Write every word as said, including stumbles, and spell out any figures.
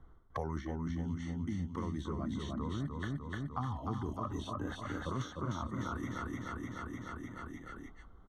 Položený, improvizovaný stolek a hodovali zde rozprávali.